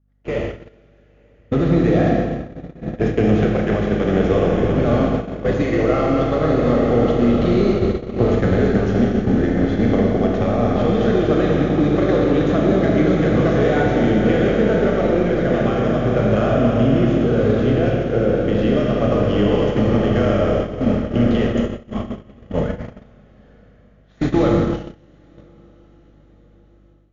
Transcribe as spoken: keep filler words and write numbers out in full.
¿Qué? No tengo idea, ¿eh? Es que no sé para qué más se ponen eso. No, vaig dir que hi haurà una cosa que no estigui aquí. Però és que a més que no sé ni, no sé ni per on començar. Això de seriosament, ho dic perquè els clients sàpiguen que aquí no hi ha no cafè. Sí, que haver fet entrar per dins és que la marca m'ha fet entrar, no tinguis, gira't, vigila, tapat el guió, estic una mica inquiet. Ah, molt bé. Situem-nos.